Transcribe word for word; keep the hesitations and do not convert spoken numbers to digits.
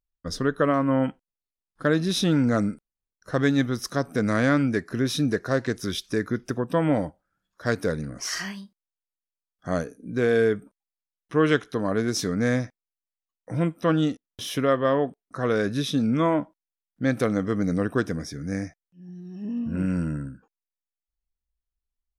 それからあの、彼自身が壁にぶつかって悩んで苦しんで解決していくってことも書いてあります。はい。はい。で、プロジェクトもあれですよね。本当に修羅場を彼自身のメンタルな部分で乗り越えてますよね。うん。うん。